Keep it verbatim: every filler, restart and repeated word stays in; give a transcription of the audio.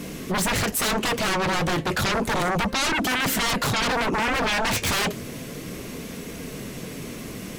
Wir sicher zusammen haben wir der bekannte Lindebaum, die früher Chore mit meiner Wenigkeit